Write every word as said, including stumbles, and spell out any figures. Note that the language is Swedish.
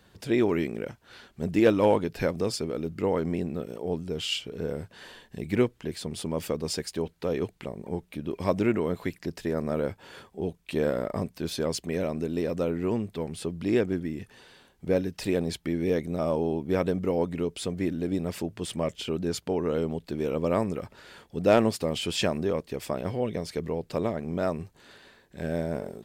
tre år yngre. Men det laget hävdar sig väldigt bra i min åldersgrupp eh, liksom, som var födda sextioåtta i Uppland. Och då hade du då en skicklig tränare och eh, entusiasmerande ledare runt om, så blev vi väldigt träningsbevegna och vi hade en bra grupp som ville vinna fotbollsmatcher, och det sporrade och motiverade varandra. Och där någonstans så kände jag att jag, fan, jag har ganska bra talang, men eh,